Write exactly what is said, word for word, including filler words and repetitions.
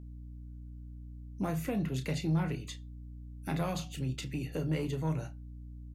My friend was getting married and asked me to be her maid of honour.